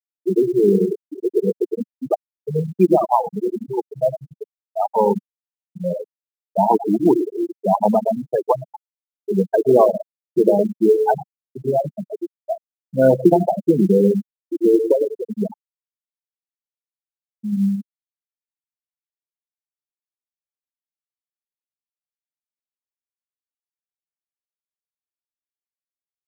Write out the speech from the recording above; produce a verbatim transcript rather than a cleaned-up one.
这个是这个这个这个地段的话，我们就做简单的，然后呃然后逐步的，然后慢慢的再观察，这个还是要做到一些安一些安全的地方。那非常感谢你的这些专业的建议啊。嗯。